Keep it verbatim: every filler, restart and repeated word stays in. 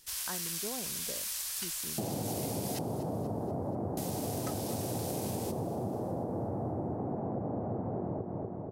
I'm enjoying this, Cece.